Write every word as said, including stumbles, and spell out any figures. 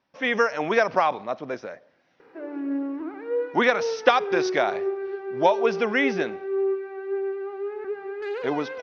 fever, and we got a problem. That's what they say. We got to stop this guy. What was the reason? It was